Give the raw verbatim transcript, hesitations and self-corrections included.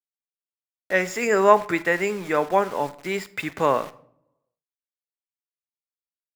and sing along pretending you're one of these people.